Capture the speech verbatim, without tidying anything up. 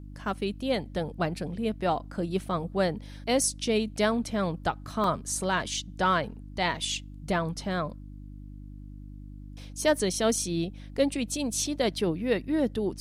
咖啡店等完整列表，可以访问 s j downtown dot com slash dine dash downtown。下则消息，根据近期的九月月度